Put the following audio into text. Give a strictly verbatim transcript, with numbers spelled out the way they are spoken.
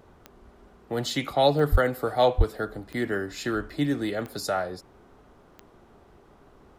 When she called her friend for help with her computer, she repeatedly emphasized,